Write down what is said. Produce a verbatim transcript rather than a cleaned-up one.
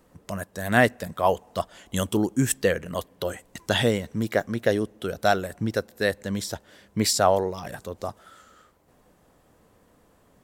kumppaneiden ja näiden kautta, niin on tullut yhteydenottoja, että hei, että mikä, mikä juttu ja tälle, että mitä te teette, missä, missä ollaan. Ja tota,